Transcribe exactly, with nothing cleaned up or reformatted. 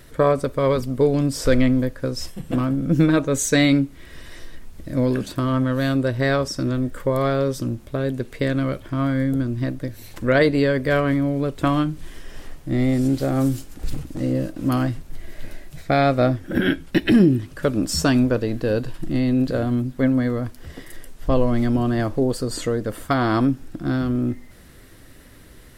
Proud if I was born singing, because my mother sang all the time around the house and in choirs, and played the piano at home and had the radio going all the time. And um, yeah, my father couldn't sing, but he did. And um, when we were following him on our horses through the farm, um,